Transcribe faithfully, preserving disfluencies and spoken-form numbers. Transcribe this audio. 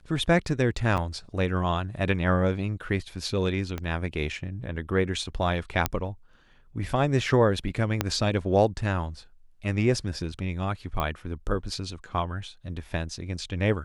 With respect to their towns, later on, at an era of increased facilities of navigation and a greater supply of capital, we find the shores becoming the site of walled towns, and the isthmuses being occupied for the purposes of commerce and defense against a neighbor.